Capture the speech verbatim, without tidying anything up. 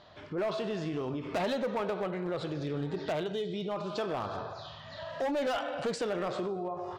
Velocity zero होगी। पहले तो point of contact velocity zero नहीं थी, पहले तो ये वी नॉट से चल रहा था, ओमेगा फिक्स लगना शुरू हुआ,